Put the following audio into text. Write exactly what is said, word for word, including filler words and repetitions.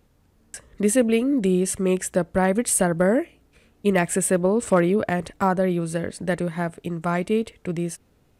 Disabling this makes the private server inaccessible for you and other users that you have invited to this